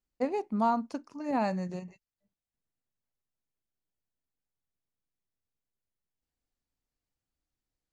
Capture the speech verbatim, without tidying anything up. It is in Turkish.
Evet, mantıklı yani dedi.